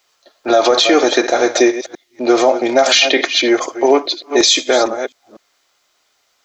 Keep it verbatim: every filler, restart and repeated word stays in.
La voiture était arrêtée devant une architecture haute et superbe.